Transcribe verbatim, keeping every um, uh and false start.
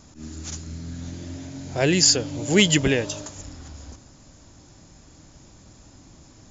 алиса выйди блядь